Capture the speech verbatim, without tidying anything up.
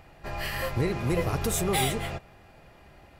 मेरी मेरी बात तो सुनो रुजू।